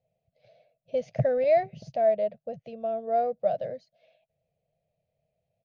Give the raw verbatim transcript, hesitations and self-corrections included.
His career started with the Monroe Brothers.